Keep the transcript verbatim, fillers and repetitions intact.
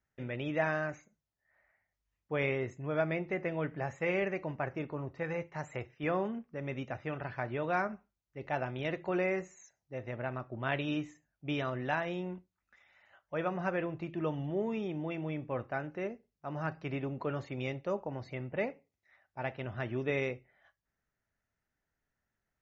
Bienvenidas. Pues nuevamente tengo el placer de compartir con ustedes esta sección de meditación Raja Yoga de cada miércoles desde Brahma Kumaris, vía online. Hoy vamos a ver un título muy, muy, muy importante. Vamos a adquirir un conocimiento, como siempre, para que nos ayude